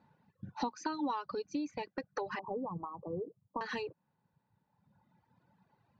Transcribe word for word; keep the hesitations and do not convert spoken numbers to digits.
學生話佢知石壁道係喺油麻地，但係